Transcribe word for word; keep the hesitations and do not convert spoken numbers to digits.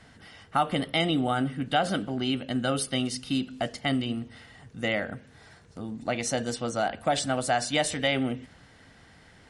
How can anyone who doesn't believe in those things keep attending there? So, like I said, this was a question that was asked yesterday. When we,